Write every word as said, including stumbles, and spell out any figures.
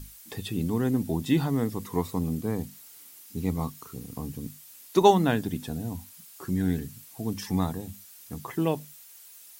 대체 이 노래는 뭐지 하면서 들었었는데 이게 막 그런 좀 뜨거운 날들 있잖아요. 금요일 혹은 주말에 그냥 클럽